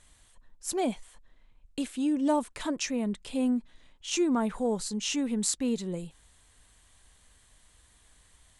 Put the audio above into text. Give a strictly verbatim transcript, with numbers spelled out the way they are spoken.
Smith, if you love country and king, shoe my horse and shoe him speedily.